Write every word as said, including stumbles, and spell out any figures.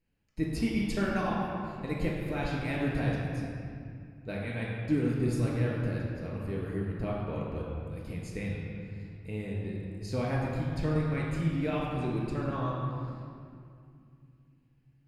The T V turned on, and it kept flashing advertisements. Like, and I do really dislike advertisements. I don't know if you ever hear me talk about it, but I can't stand it. And so I have to keep turning my T V off because it would turn on.